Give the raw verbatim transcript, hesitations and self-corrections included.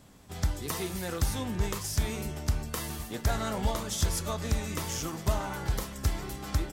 Який нерозумний світ, яка на ромовище сходить журба.